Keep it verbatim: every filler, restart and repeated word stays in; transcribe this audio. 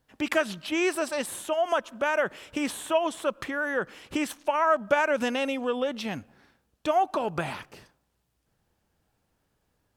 Because Jesus is so much better. He's so superior. He's far better than any religion. Don't go back.